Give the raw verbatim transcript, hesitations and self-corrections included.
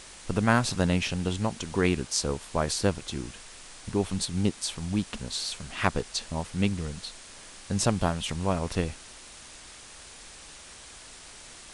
but the mass of the nation does not degrade itself by servitude. It often submits from weakness, from habit, or from ignorance, and sometimes from loyalty.